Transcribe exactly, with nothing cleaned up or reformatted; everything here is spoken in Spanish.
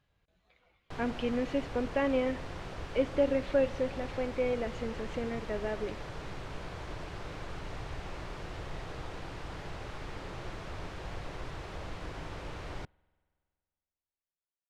Aunque no es espontánea, este refuerzo es la fuente de la sensación agradable.